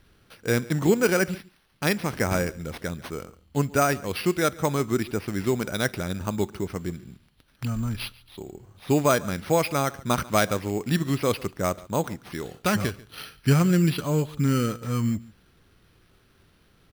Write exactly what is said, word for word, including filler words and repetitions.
Ähm, Im Grunde relativ einfach gehalten, das Ganze. Und da ich aus Stuttgart komme, würde ich das sowieso mit einer kleinen Hamburg-Tour verbinden. Ja, nice. So, soweit mein Vorschlag. Macht weiter so. Liebe Grüße aus Stuttgart, Maurizio. Danke. Ja. Wir haben nämlich auch eine ähm,